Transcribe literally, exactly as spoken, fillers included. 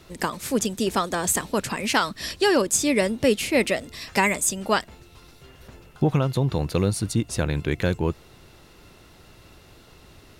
港附近地方的散货船上又有七人被确诊感染新冠。乌克兰总统泽伦斯基下令对该国